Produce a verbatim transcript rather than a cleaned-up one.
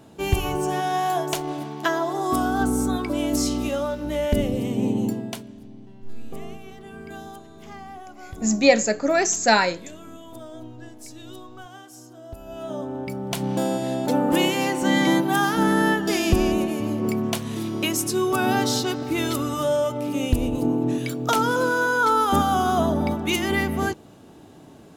Сбер, закрой сайт.